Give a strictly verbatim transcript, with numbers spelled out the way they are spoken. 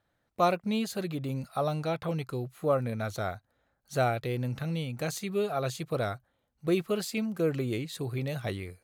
पार्कनि सोरगिदिं आलांगा थावनिखौ फुवारनो नाजा जाहाते नोंथांनि गासिबो आलासिफोरा बैफोरसिम गोरलैयै सौहैनो हायो।